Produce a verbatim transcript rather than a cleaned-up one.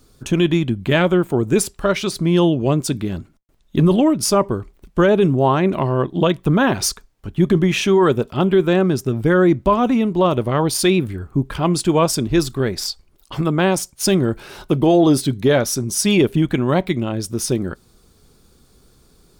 opportunity to gather for this precious meal once again. In the Lord's Supper, the bread and wine are like the mask, but you can be sure that under them is the very body and blood of our Savior who comes to us in His grace. On The Masked Singer, the goal is to guess and see if you can recognize the singer.